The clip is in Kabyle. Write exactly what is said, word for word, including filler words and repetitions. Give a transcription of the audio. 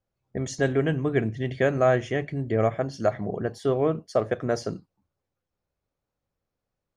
Imesnallunen mmugren-ten-id kra n lɣaci akken i d-iruḥen s leḥmu, la ttsuɣun tterfiqen-asen.